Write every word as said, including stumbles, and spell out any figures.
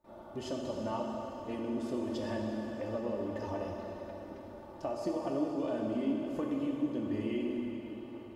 bishan tobnaad ee nagu soo wajahan ee labada wiil ka hadhay taasi waxaa lagu go'aamiyey fadhigii ugu dambeeyey